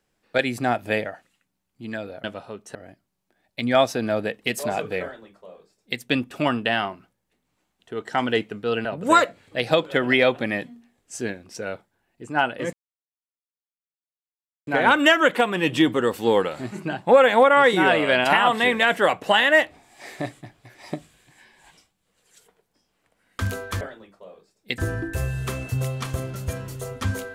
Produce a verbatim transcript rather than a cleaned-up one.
But he's not there. You know that. Of a hotel, right? And you also know that it's, it's not there. Currently closed. It's been torn down to accommodate the building. No, what? They, they hope to reopen it soon. So it's not. It's not okay, I'm never coming to Jupiter, Florida. It's not, what? What are you? Not even a town option. Named after a planet? Currently closed. It's.